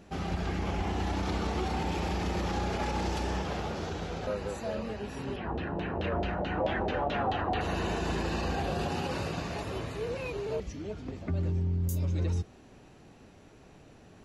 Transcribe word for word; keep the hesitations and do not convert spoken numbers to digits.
Tu montes, mais ça va. Je veux dire,